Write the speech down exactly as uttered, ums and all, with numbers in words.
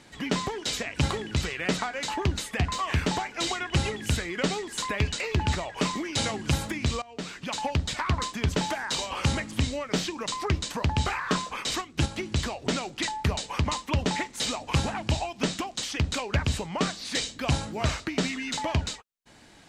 Be booty, goofy, that's how they crew stay. Fighting whatever you say, the moose stay ego. We know the stilo, your whole character's foul. Makes me wanna shoot a free throw. Bow from the get-go, no get-go. My flow hits slow. Wherever all the dope shit go, that's where my shit go. Be be be bo.